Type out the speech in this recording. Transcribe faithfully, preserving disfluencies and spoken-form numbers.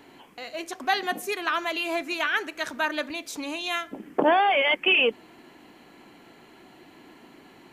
انت قبل ما تصير العمليه هذه عندك اخبار البنات شنو هي؟ اي اكيد.